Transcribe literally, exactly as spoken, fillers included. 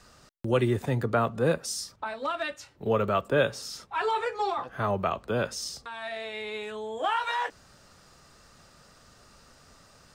What do you think about this? I love it! What about this? I love it more! How about this? I love it!